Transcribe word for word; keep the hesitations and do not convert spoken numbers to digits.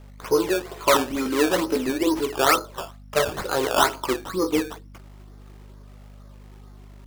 Funde von Biologen belegen sogar, dass es eine Art Kultur gibt,